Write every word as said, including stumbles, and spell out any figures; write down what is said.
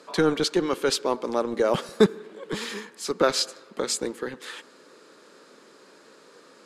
to him, just give him a fist bump and let him go. It's the best, best thing for him.